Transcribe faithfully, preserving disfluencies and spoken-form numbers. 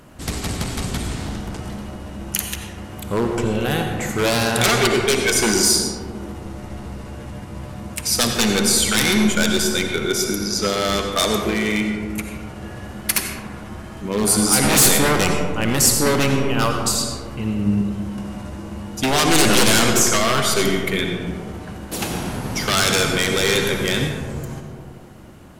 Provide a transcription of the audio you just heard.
Oh, Claptrap. I don't even think this is something that's strange. I just think that this is uh, probably Moses. I miss floating. I miss floating out in... Do you want me to get out of the car so you can try to melee it again?